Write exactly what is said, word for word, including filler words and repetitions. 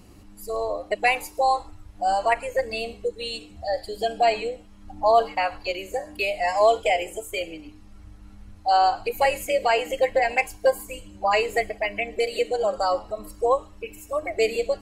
So depends upon uh, what is the name to be uh, chosen by you. All have carries a uh, all carries the same meaning. Uh, if I say y is equal to mx plus c, y is a dependent variable or the outcome score. It's not a variable,